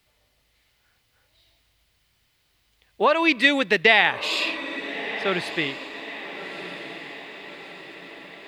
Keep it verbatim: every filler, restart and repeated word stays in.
What do we do with the dash, so to speak?